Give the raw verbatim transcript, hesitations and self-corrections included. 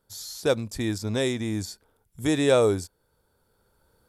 seventies and eighties videos.